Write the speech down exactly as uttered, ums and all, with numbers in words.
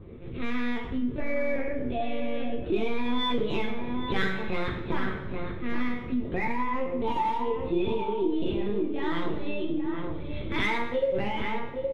Happy birthday to you, cha cha cha cha. Happy birthday to you, darling. Happy birthday.